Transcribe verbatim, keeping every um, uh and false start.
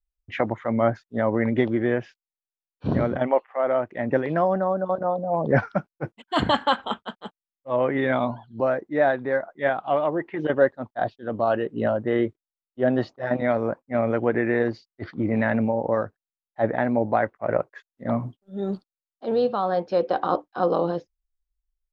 trouble from us. You know, we're gonna give you this, you know, and more product, and they're like, no, no, no, no, no. Yeah. Oh, you know, but yeah, they're yeah, our, our kids are very compassionate about it. You know, they you understand, you know, you know, like what it is if you eat an animal or have animal byproducts. You know. Mm-hmm. And we volunteered the Aloha